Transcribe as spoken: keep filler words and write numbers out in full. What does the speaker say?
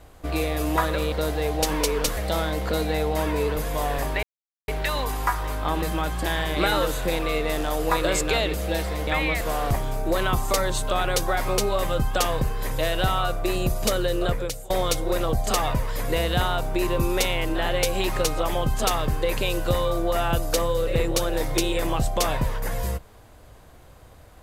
Getting money cause they want me to stunt, cause they want me to fall. They do. I'm with my time, independent and I'm winning. Let's get it. I'ma fall. When I first started rapping, whoever thought that I'd be pulling up in phones with no top, that I'd be the man. Now they hate cause I'm on top. They can't go where I go, they wanna be in my spot.